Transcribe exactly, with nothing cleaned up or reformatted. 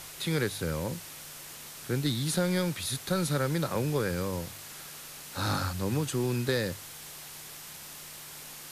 팅을 했어요. 그런데 이상형 비슷한 사람이 나온 거예요. 아, 너무 좋은데